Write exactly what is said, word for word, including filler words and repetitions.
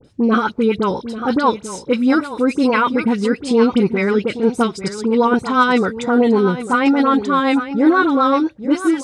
Not the adult. Adults, if you're freaking out because your teen can barely get themselves to school on time or turn in an assignment on time, you're not alone. This is